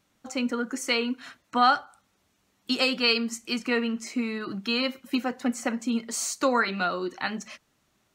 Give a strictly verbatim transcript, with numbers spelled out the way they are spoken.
to look the same, but E A Games is going to give FIFA twenty seventeen a story mode, and